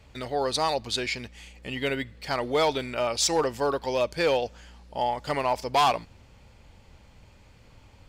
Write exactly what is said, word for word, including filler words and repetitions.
in the horizontal position, and you're going to be kind of welding uh, sort of vertical uphill uh, coming off the bottom.